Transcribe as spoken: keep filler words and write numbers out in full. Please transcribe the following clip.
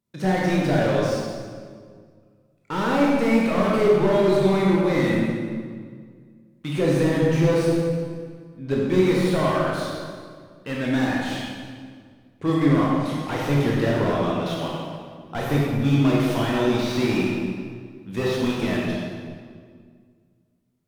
The tag team titles. I think R K-Bro is going to win because they're just the biggest stars in the match. Prove me wrong. I think you're dead wrong on this one. I think we might finally see this weekend